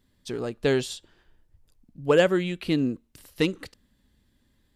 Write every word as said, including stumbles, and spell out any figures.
Or like there's whatever you can think